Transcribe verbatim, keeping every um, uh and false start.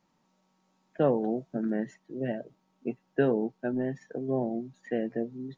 Thou comest well, if thou comest alone, said the Witch.